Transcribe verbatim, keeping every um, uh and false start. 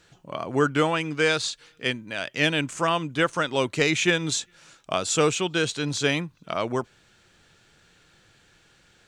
Uh, we're doing this in, uh, in and from different locations, uh, social distancing. Uh, we're